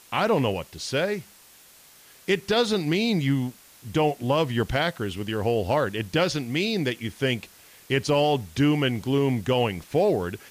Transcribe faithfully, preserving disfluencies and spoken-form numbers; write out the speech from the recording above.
I don't know what to say. It doesn't mean you don't love your Packers with your whole heart. It doesn't mean that you think it's all doom and gloom going forward.